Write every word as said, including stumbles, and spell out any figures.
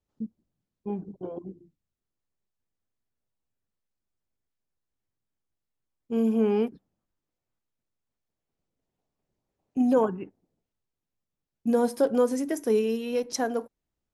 Ujú, ujú. No, no, esto- no sé si te estoy echando